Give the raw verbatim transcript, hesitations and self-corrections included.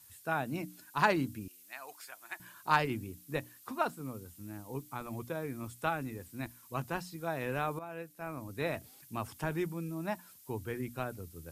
下にアイビーね、奥様ね、アイビーでくがつのですね お, あのお便りのスターにですね、私が選ばれたので、まあ、ふたりぶんのねこうベリーカードとです